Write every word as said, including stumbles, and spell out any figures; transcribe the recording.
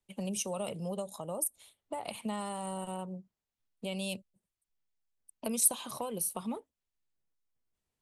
احنا نمشي وراء الموضة وخلاص. لا احنا يعني ده مش صح خالص، فاهمة؟